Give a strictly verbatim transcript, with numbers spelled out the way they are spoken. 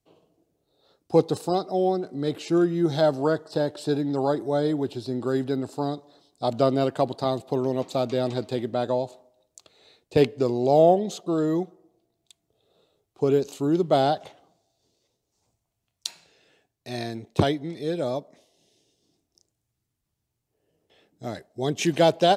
Put the front on. Make sure you have Rec-Tec sitting the right way, which is engraved in the front. I've done that a couple times, put it on upside down, had to take it back off. Take the long screw, put it through the back, and tighten it up. All right, once you got that